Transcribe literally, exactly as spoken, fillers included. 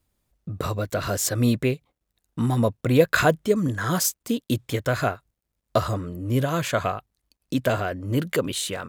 भवतः समीपे मम प्रियखाद्यं नास्ति इत्यतः अहं निराशः इतः निर्गमिष्यामि।